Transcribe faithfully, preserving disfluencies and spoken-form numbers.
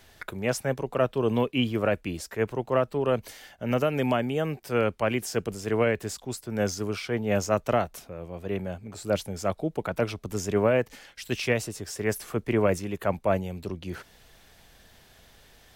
Местная прокуратура, но и Европейская прокуратура. На данный момент полиция подозревает искусственное завышение затрат во время государственных закупок, а также подозревает, что часть этих средств переводили компаниям других